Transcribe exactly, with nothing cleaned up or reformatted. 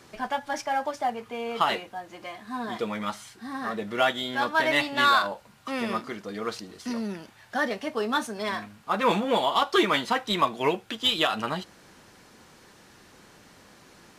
片っ端から起こしてあげてっていう感じで、はい、いいと思います。なのでブラギに乗ってね、リザをかけまくるとよろしいですよ。ガーディアン結構いますね。あ、でももうあっという間にさっき今ご、ろっぴき、いやななひき。